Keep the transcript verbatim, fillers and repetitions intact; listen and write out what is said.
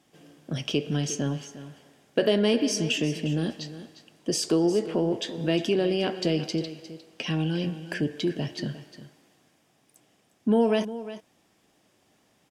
I kid myself, but there may be some truth in that. The school report, regularly updated. Caroline could do better. More